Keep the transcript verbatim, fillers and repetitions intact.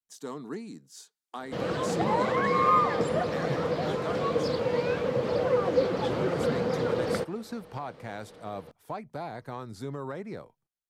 Stone reads. I listening to an exclusive podcast of Fight Back on Zoomer Radio.